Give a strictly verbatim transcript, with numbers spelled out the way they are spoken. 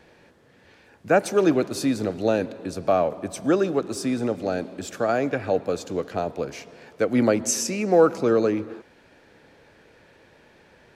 That's really what the season of Lent is about. It's really what the season of Lent is trying to help us to accomplish, that we might see more clearly